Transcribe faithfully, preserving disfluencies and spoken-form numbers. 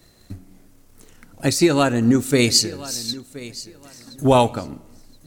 I see a lot of new faces. Welcome.